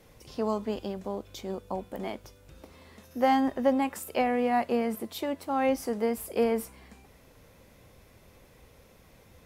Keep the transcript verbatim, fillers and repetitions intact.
he will be able to open it. Then the next area is the chew toy. So this is